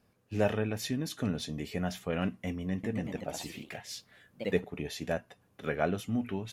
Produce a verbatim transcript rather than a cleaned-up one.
Las relaciones con los indígenas fueron eminentemente pacíficas, de curiosidad, regalos mutuos